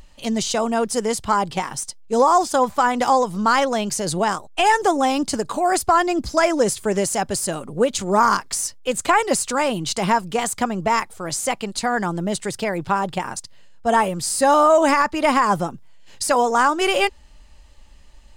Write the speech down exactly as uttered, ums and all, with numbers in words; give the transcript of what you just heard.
in the show notes of this podcast. You'll also find all of my links as well, and the link to the corresponding playlist for this episode, which rocks. It's kind of strange to have guests coming back for a second turn on the Mistress Carrie podcast, but I am so happy to have them. So allow me to in-